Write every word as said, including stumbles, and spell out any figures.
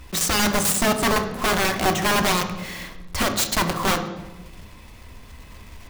saw the sensitive quiver and draw back, touched to the quilt.